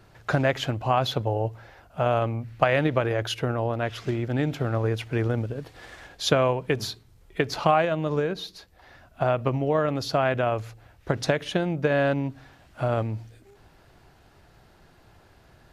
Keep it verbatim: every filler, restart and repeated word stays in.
connection possible um, by anybody external, and actually even internally it's pretty limited. So it's, it's high on the list, uh, but more on the side of protection than um,